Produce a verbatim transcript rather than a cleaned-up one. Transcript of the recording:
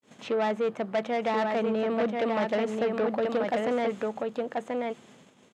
cewa zai tabbatar da hakan ne muddin majalisar dokokin ƙasar nan